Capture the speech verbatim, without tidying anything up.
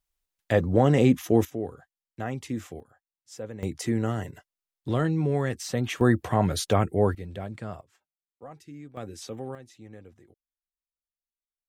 at one eight four four, nine two four, seven eight two nine. Learn more at sanctuary promise dot oregon dot gov. Brought to you by the Civil Rights Unit of the